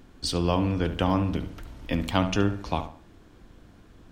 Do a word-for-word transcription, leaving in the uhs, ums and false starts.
is along the Dawn Loop in Counter Clockwise.